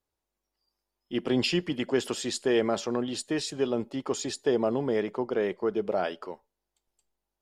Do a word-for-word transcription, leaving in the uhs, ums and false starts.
I principi di questo sistema sono gli stessi dell'antico sistema numerico greco ed ebraico.